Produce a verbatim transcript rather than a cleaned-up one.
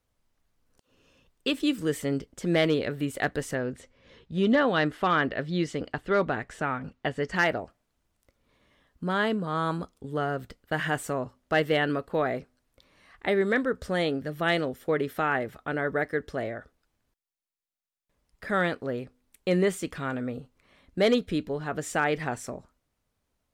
If you've listened to many of these episodes, you know I'm fond of using a throwback song as a title. My Mom Loved the Hustle by Van McCoy. I remember playing the vinyl forty-five on our record player. Currently, in this economy, many people have a side hustle.